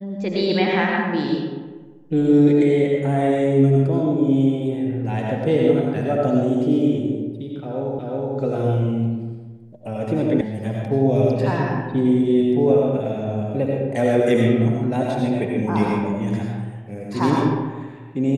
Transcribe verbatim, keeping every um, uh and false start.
อืมจะดีไหมคะคุณบีคือ เอ ไอ มันก็มีหลายประเภทเนาะแต่ว่าตอนนี้ที่ที่เขาเขากำลังเอ่อที่มันเป็นนะครับพวก ค่ะ ChatGPT พวกเอ่อเรียก แอล แอล เอ็ม เอ็มเนาะ Large Language ค่ะ Model อะไรเงี้ยครับเออทีค่ะนี้ทีนี้